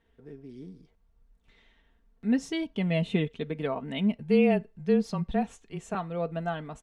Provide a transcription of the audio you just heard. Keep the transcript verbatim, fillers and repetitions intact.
vi. Musiken med en kyrklig begravning, det är du som präst i samråd med närmaste